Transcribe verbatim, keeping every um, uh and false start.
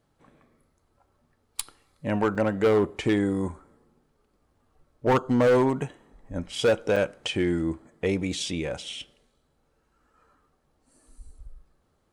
And we're going to go to work mode and set that to A B C S.